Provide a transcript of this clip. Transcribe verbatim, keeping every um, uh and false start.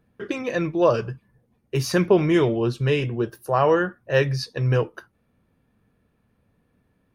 Dripping and blood, a simple meal was made with flour, eggs and milk.